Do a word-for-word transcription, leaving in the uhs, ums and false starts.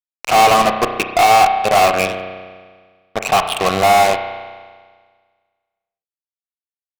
Tlalang na putik a ral ring na thlak sual lai.